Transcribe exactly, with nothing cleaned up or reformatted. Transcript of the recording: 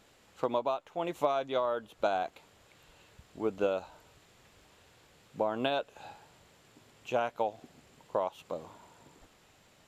from about twenty-five yards back with the Barnett Jackal crossbow.